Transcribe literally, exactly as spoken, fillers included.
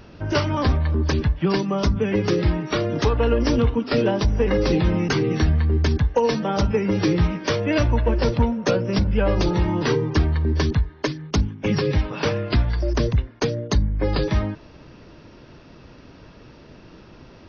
You're my baby. Oh my baby. Easy vibes.